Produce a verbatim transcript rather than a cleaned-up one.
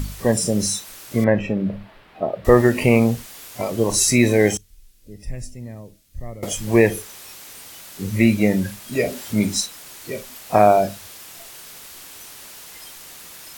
For instance, you mentioned uh, Burger King, uh, Little Caesars. They're testing out products with vegan yeah. meats. Yeah. Uh,